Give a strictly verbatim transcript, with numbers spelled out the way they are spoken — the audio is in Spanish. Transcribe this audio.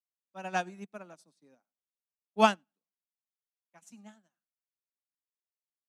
para la vida y para la sociedad. ¿Cuánto? Casi nada.